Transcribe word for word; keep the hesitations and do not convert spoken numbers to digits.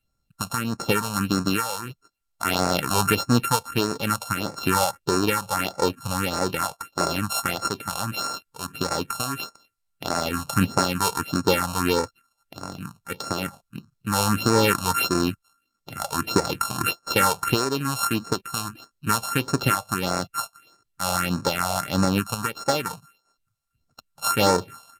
then code on D B A, uh, you'll just need to create an account here at beta dot openai dot com slash accounts A P I course. Uh, you can find it if you go under your um, account manager, you'll see uh, A P I course. So create a new secret code, no secret React, and, uh, and then you can get started. So